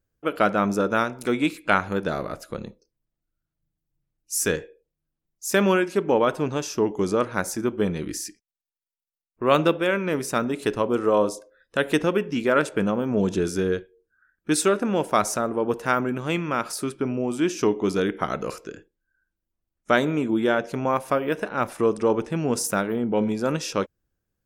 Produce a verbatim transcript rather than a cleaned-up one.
به قدم زدن یا یک قهوه دعوت کنید. سه. سه موردی که بابت اونها شکرگزار هستید و بنویسید. راندا برن نویسنده کتاب راز در کتاب دیگرش به نام معجزه به صورت مفصل و با تمرین‌های مخصوص به موضوع شکرگزاری پرداخته و این میگوید که موفقیت افراد رابطه مستقیمی با میزان شاکر